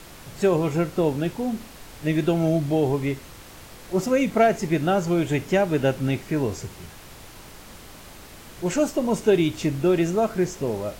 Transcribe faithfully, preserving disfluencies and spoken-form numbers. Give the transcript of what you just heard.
цього жертовнику, невідомому Богові, у своїй праці під назвою «Життя видатних філософів». У шостому сторіччі до Різдва Христова